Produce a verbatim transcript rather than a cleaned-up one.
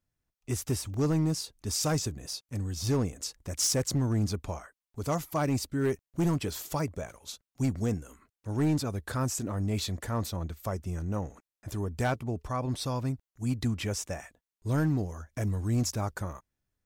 It's this willingness, decisiveness, and resilience that sets Marines apart. With our fighting spirit, we don't just fight battles, we win them. Marines are the constant our nation counts on to fight the unknown. And through adaptable problem solving, we do just that. Learn more at marines dot com.